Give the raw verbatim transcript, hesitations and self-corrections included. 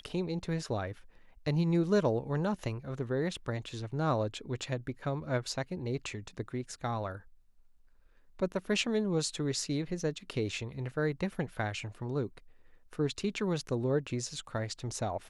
came into his life, and he knew little or nothing of the various branches of knowledge which had become of second nature to the Greek scholar. But the fisherman was to receive his education in a very different fashion from Luke, for his teacher was the Lord Jesus Christ himself.